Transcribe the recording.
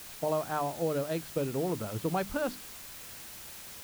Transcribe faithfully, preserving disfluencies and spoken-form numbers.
follow our auto expert at all of those, or my personal